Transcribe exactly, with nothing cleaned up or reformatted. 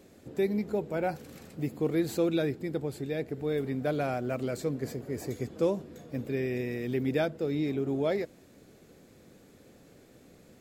Técnico para discurrir sobre las distintas posibilidades que puede brindar la, la relación que se, que se gestó entre el Emirato y el Uruguay.